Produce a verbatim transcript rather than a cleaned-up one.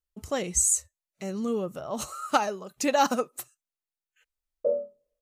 place in Louisville. I looked it up.